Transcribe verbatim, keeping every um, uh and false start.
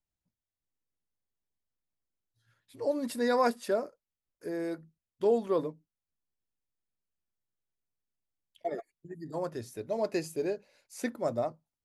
Şimdi onun içine yavaşça e, dolduralım. Hayır, şimdi değil, domatesleri. Domatesleri sıkmadan